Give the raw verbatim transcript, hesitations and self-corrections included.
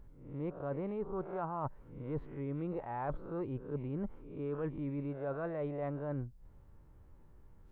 में कदें नहीं सोचेआ हा जे स्ट्रीमिंग ऐप्स एक दिन केबल टीवी दी जगह लेई लैङन।